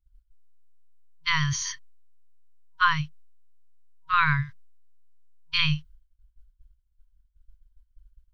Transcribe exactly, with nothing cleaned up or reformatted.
S I R A